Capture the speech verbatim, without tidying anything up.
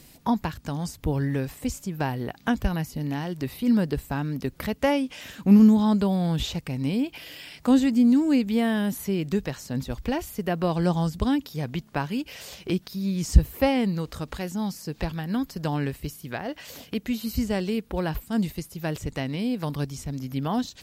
en partance pour le Festival international de films de femmes de Créteil, où nous nous rendons chaque année. Quand je dis nous, eh bien, c'est deux personnes sur place. C'est d'abord Laurence Brun, qui habite Paris et qui se fait notre présence permanente dans le festival. Et puis, je suis allée pour la fin du festival cette année, vendredi, samedi, dimanche,